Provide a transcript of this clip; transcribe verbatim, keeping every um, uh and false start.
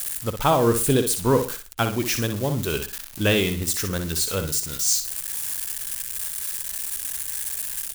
The power of Philip's brook, at which men wondered, lay in his tremendous earnestness.